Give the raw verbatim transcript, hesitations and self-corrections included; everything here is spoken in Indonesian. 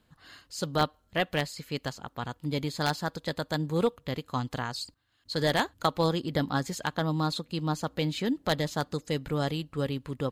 sebab represivitas aparat menjadi salah satu catatan buruk dari Kontras. Saudara, Kapolri Idham Aziz akan memasuki masa pensiun pada satu Februari dua ribu dua puluh